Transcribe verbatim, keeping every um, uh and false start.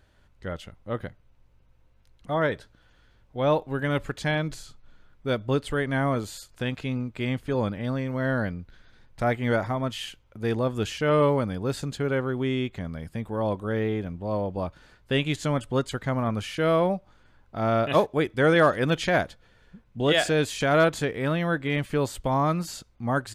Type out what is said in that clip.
Gotcha. Okay. All right. Well, we're going to pretend that Blitz right now is thanking GameFuel and Alienware and talking about how much they love the show and they listen to it every week and they think we're all great and blah, blah, blah. Thank you so much, Blitz, for coming on the show. Uh, oh, wait, there they are in the chat. Blitz yeah. says, shout out to Alienware GameFuel Spawns, Mark